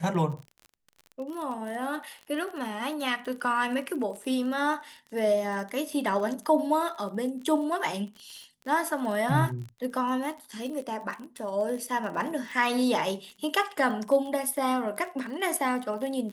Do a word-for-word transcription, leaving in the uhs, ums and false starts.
Thật luôn. Đúng rồi á, cái lúc mà á nha, tôi coi mấy cái bộ phim á về, à, cái thi đấu bắn cung á, ở bên Trung á bạn. Đó, xong rồi á, Ừm. tôi coi á, tôi thấy người ta bắn, trời ơi, sao mà bắn được hay như vậy? Cái cách cầm cung ra sao, rồi cách bắn ra sao, trời ơi, tôi nhìn